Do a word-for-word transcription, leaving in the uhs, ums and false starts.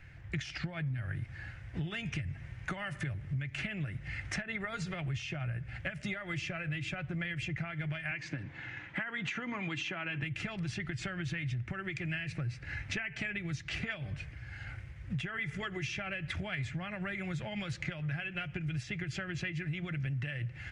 extraordinary. Lincoln, Garfield, McKinley, Teddy Roosevelt was shot at. F D R was shot at, and they shot the mayor of Chicago by accident. Harry Truman was shot at. They killed the Secret Service agent, Puerto Rican nationalist. Jack Kennedy was killed. Jerry Ford was shot at twice. Ronald Reagan was almost killed. Had it not been for the Secret Service agent, he would have been dead.